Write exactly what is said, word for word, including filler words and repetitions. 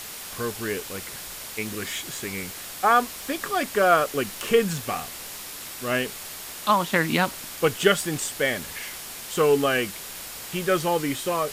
appropriate, like, English singing. Um, think like, uh, like Kids Bop, right? Oh, sure, yep. But just in Spanish. So, like, he does all these songs.